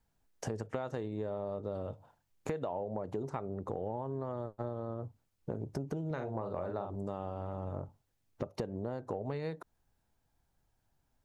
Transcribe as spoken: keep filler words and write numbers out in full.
Thì thực ra thì uh, cái độ mà trưởng thành của uh, tính tính năng mà gọi là uh, lập trình uh, của mấy cái